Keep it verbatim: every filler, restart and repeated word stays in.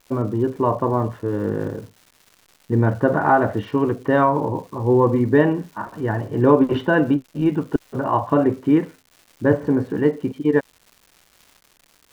لما بيطلع طبعا في لمرتبة أعلى في الشغل بتاعه، هو بيبان يعني اللي هو بيشتغل بإيده بتبقى أقل كتير، بس مسؤوليات كتيرة.